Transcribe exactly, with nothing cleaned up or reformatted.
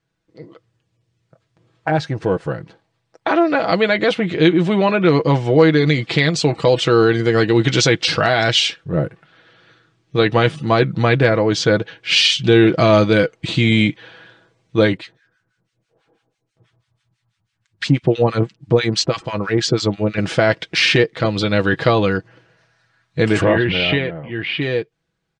asking for a friend. I don't know. I mean, I guess we, if we wanted to avoid any cancel culture or anything like that, we could just say trash. Right. Like my my my dad always said sh there uh, that he like people want to blame stuff on racism when in fact shit comes in every color, and if Trust you're me, shit, you're shit.